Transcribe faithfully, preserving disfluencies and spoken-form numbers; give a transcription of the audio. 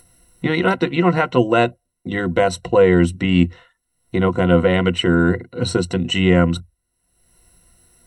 you know, you don't have to you don't have to let your best players be, you know, kind of amateur assistant G Ms